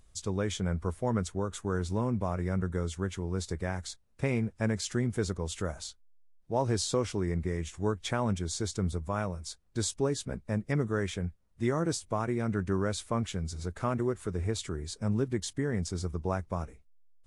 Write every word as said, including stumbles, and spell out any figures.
installation and performance works where his lone body undergoes ritualistic acts, pain, and extreme physical stress. While his socially engaged work challenges systems of violence, displacement, and immigration, the artist's body under duress functions as a conduit for the histories and lived experiences of the black body.